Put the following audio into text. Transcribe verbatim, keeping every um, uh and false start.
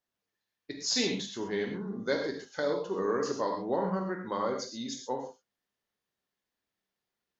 It seemed to him that it fell to earth about one hundred miles east of